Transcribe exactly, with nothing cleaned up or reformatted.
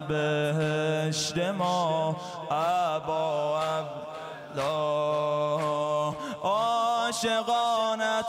بهشت ما ابا عبدالله عاشقانت